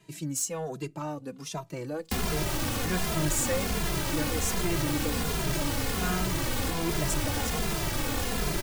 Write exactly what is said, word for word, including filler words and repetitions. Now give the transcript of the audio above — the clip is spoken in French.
définition au départ de Bouchard-Taylor, qui était le français, le respect de l'égalité des hommes et des femmes et de la séparation.